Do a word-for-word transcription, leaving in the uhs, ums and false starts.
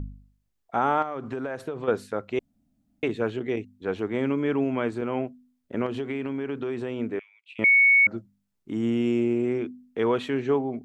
Ah, o The Last of Us, ok. Já joguei. Já joguei o número um, mas eu não, eu não joguei o número dois ainda. Eu não tinha jogado. E eu achei o jogo